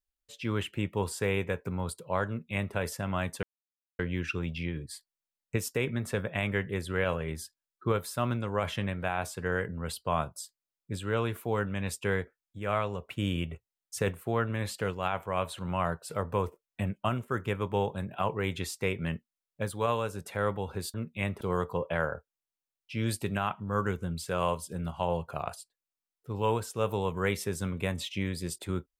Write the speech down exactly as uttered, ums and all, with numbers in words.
Jewish people say that the most ardent anti-Semites are usually Jews. His statements have angered Israelis, who have summoned the Russian ambassador in response. Israeli Foreign Minister Yair Lapid said Foreign Minister Lavrov's remarks are both an unforgivable and outrageous statement, as well as a terrible historical error. Jews did not murder themselves in the Holocaust. The lowest level of racism against Jews is to